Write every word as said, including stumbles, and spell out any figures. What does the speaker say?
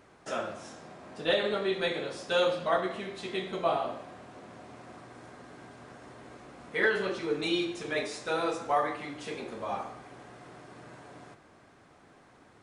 Today we're going to be making a Stubbs barbecue chicken kebab. Here's what you would need to make Stubbs barbecue chicken kebab.